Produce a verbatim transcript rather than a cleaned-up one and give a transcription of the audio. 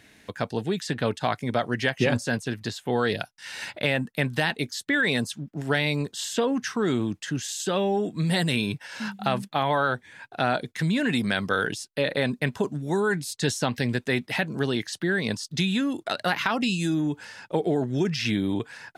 a couple of weeks ago talking about rejection-sensitive yeah. dysphoria. And and that experience rang so true to so many mm-hmm. of our uh, community members and, and put words to something that they hadn't really experienced. Do you, uh, how do you, or, or would you